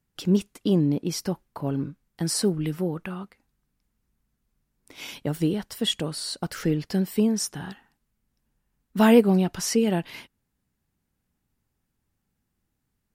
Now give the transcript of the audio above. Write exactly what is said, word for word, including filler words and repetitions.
mitt inne i Stockholm en solig vårdag. Jag vet förstås att skylten finns där. Varje gång jag passerar